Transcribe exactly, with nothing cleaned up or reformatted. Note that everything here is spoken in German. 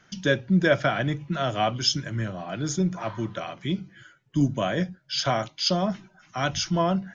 Städten der Vereinigten Arabischen Emirate sind Abu Dhabi, Dubai, Schardscha, Adschman,